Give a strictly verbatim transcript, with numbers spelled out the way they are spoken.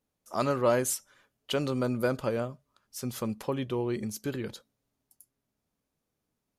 Anne Rice' "Gentleman Vampire" sind von Polidori inspiriert.